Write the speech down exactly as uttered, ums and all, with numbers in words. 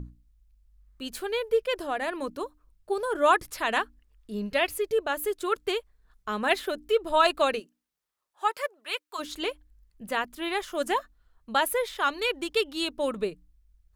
পিছনের দিকে ধরার মতো কোনও রড ছাড়া ইন্টার সিটি বাসে চড়তে আমার সত্যিই ভয় করে। হঠাৎ ব্রেক কষলে যাত্রীরা সোজা বাসের সামনের দিকে গিয়ে পড়বে।